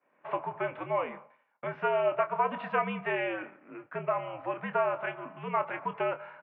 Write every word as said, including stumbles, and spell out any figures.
făcut pentru noi. Însă, dacă vă aduceți aminte, când am vorbit luna trecută